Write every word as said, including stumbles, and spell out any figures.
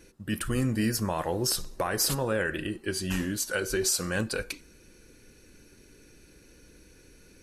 Between these models, bisimilarity is used as a semantic.